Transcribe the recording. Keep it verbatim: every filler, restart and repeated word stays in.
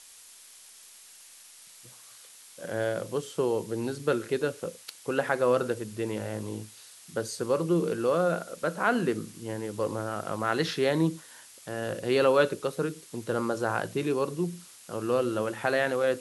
آآ بُص، هو بالنسبة لكده فكل حاجة واردة في الدنيا يعني، بس برضه اللي هو باتعلّم، يعني ب ما معلش يعني آآ هي لو وقعت اتكسرت، أنت لمّا زعّقت لي برضه أو اللي هو لو الحالة يعني وقعت